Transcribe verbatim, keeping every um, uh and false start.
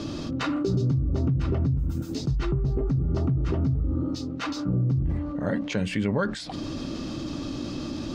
All right, transducer works.